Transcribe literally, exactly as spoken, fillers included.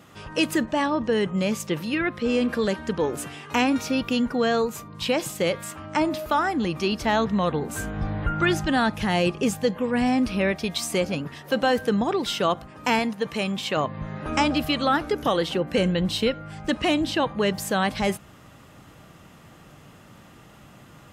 It's a bowerbird nest of European collectibles, antique inkwells, chess sets and finely detailed models. Brisbane Arcade is the grand heritage setting for both the model shop and the pen shop. And if you'd like to polish your penmanship, the Pen Shop website has